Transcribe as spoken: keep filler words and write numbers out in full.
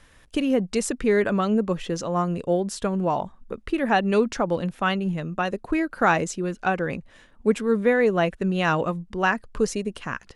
Kitty had disappeared among the bushes along the old stone wall, but Peter had no trouble in finding him by the queer cries he was uttering, which were very like the meow of Black Pussy the cat.